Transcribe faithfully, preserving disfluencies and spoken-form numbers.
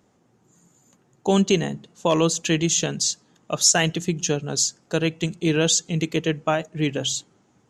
"Continent" follows traditions of scientific journals correcting errors indicated by readers.